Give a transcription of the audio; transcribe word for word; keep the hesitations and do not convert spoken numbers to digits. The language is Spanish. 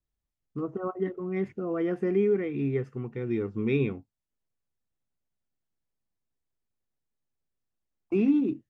No se vaya con eso, váyase libre y es como que, Dios mío. Sí,